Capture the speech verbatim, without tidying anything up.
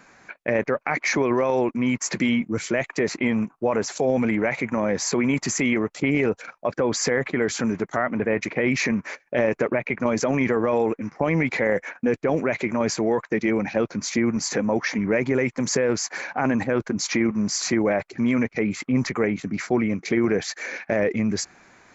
uh, their actual role needs to be reflected in what is formally recognised. So we need to see a repeal of those circulars from the Department of Education uh, that recognise only their role in primary care and that don't recognise the work they do in helping students to emotionally regulate themselves and in helping students to uh, communicate, integrate and be fully included uh, in the